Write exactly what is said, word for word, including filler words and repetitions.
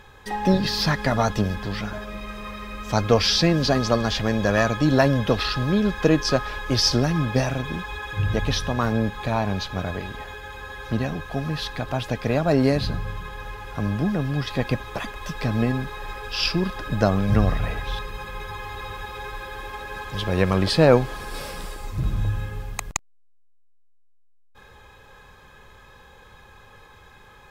Qui s'ha acabat imposar. Fa dos-cents anys del naixement de Verdi, l'any dos mil tretze és l'any Verdi i aquest home encara ens meravella. Mireu com és capaç de crear bellesa amb una música que pràcticament surt del no-res. Ens veiem al Liceu.